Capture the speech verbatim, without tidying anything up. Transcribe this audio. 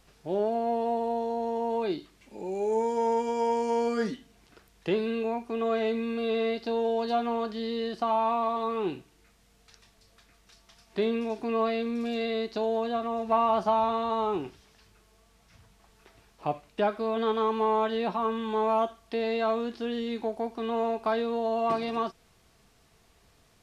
おーいおーい、天国の延命長者のじいさん、天国の延命長者のばあさん、はっぴゃくなな回り半回って八移り五穀の粥をあげます。